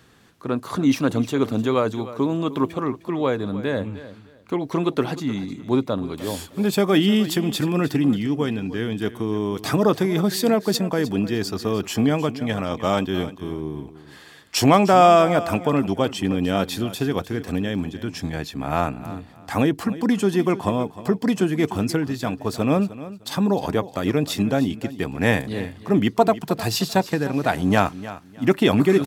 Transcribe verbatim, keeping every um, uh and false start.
그런 큰 이슈나 정책을 던져가지고 그런 것들로 표를 끌고 와야 되는데 결국 그런 것들을 하지 못했다는 거죠. 그런데 제가 이 지금 질문을 드린 이유가 있는데요. 이제 그 당을 어떻게 혁신할 것인가의 문제에 있어서 중요한 것 중에 하나가 이제 그 중앙당의 당권을 누가 쥐느냐, 지도 체제가 어떻게 되느냐의 문제도 중요하지만 당의 풀뿌리 조직을 풀뿌리 조직이 건설되지 않고서는 참으로 어렵다 이런 진단이 있기 때문에 그럼 밑바닥부터 다시 시작해야 되는 것 아니냐 이렇게 연결이